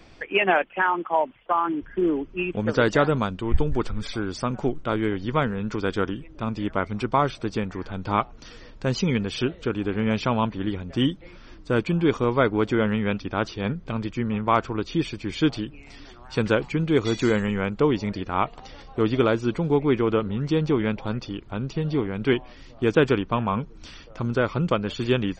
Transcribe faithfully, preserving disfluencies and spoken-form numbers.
In a town called Sangku, east 我们在加德满都东部城市桑库，大约有一万人住在这里，当地百分之八十的建筑坍塌。但幸运的是，这里的人员伤亡比例很低。在军队和外国救援人员抵达前，当地居民挖出了七十具尸体。现在军队和救援人员都已经抵达，有一个来自中国贵州的民间救援团体蓝天救援队也在这里帮忙。他们在很短的时间里